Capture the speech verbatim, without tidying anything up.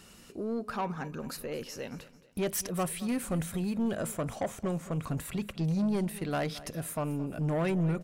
E U kaum handlungsfähig sind. Jetzt war viel von Frieden, von Hoffnung, von Konfliktlinien, vielleicht von neuen Möglichkeiten